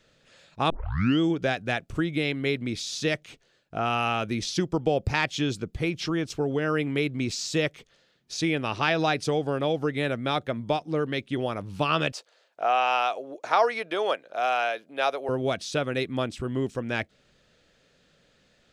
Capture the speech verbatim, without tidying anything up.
Um, that, that pregame made me sick. Uh, the Super Bowl patches the Patriots were wearing made me sick. Seeing the highlights over and over again of Malcolm Butler make you want to vomit. Uh, how are you doing uh, now that we're, what, seven, eight months removed from that?